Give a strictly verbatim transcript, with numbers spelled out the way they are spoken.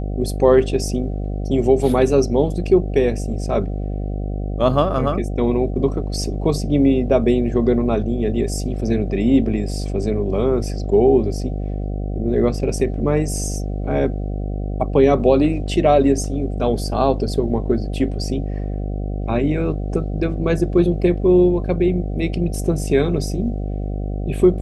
um esporte, assim, que envolva mais as mãos do que o pé, assim, sabe? Aham, uhum, aham. Uhum. Questão, eu nunca consegui me dar bem jogando na linha ali, assim, fazendo dribles, fazendo lances, gols, assim. O negócio era sempre mais é, apanhar a bola e tirar ali, assim, dar um salto, assim, alguma coisa do tipo, assim. Aí eu, mas depois de um tempo eu acabei meio que me distanciando, assim, e fui